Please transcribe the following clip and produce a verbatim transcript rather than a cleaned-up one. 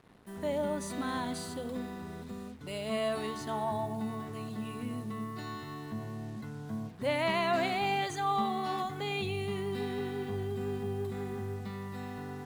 fills my soul. There is only you. There is only you.